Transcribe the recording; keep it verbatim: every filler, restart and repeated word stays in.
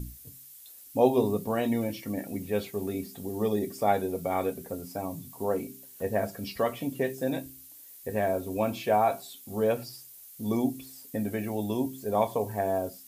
Mogul is a brand new instrument we just released. We're really excited about it because it sounds great. It has construction kits in it. It has one-shots, riffs, loops, individual loops. It also has